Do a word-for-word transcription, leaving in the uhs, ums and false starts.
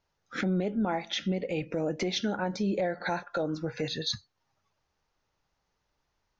From mid-March-mid-April additional anti-aircraft guns were fitted.